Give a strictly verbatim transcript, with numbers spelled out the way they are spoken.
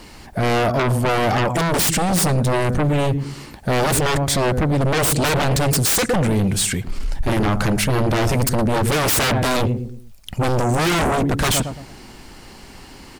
uh, of uh, our industries, and uh, probably, uh, if not, uh, probably the most labour-intensive secondary industry in our country. And I think it's going to be a very sad day when the real repercussion